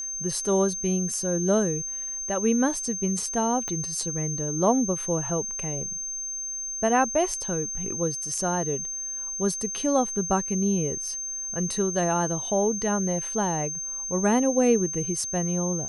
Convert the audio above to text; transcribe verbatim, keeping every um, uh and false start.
the stores being so low that we must have been starved into surrender long before help came. But our best hope, it was decided, was to kill off the buccaneers until they either hauled down their flag or ran away with the Hispaniola.